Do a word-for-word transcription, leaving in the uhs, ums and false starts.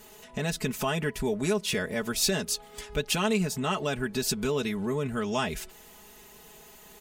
and has confined her to a wheelchair ever since. But Johnny has not let her disability ruin her life.